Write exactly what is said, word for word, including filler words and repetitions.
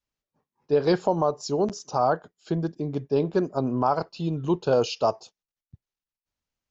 Der Reformationstag findet in Gedenken an Martin Luther statt.